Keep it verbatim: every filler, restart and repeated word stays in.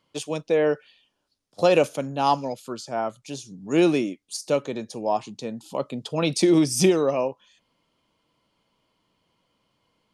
just went there, played a phenomenal first half, just really stuck it into Washington. Fucking twenty-two zero.